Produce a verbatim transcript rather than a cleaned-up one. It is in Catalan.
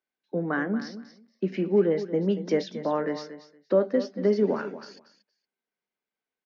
humans i figures de mitges boles totes desiguals.